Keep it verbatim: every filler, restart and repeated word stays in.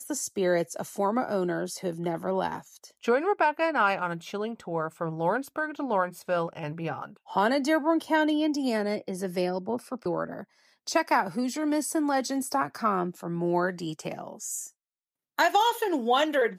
the spirits of former owners who have never left. Join Rebecca and I on a chilling tour from Lawrenceburg to Lawrenceville and beyond. Haunted Dearborn County, Indiana is available for pre-order. Check out Hoosier Myths and Legends dot com for more details. I've often wondered